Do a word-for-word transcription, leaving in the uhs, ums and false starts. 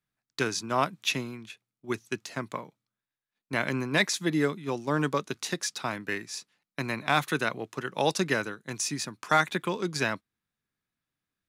does not change with the tempo. Now in the next video, you'll learn about the Tix time base, and then after that we'll put it all together and see some practical examples